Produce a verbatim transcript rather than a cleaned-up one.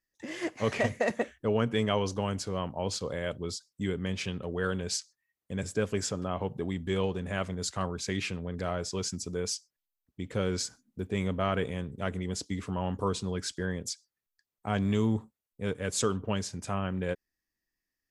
Okay. The one thing I was going to um, also add was you had mentioned awareness, and it's definitely something I hope that we build in having this conversation when guys listen to this, because the thing about it, and I can even speak from my own personal experience, I knew at certain points in time that